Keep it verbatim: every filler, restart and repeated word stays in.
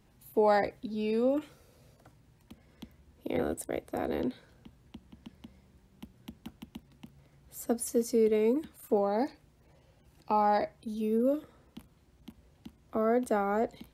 for you. Here, let's write that in. Substituting for our u r dot